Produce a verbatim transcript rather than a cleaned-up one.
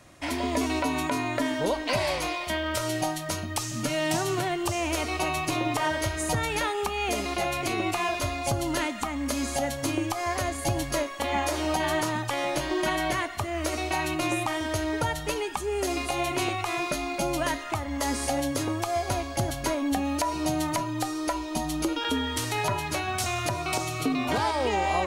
Oh, eh.